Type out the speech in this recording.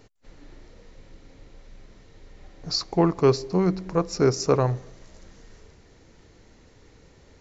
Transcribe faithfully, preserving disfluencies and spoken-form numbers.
сколько стоит процессорам